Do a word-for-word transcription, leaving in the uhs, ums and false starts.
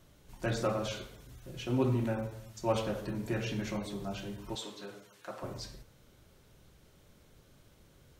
też za Was się modlimy, zwłaszcza w tym pierwszym miesiącu naszej posłudze kapłańskiej.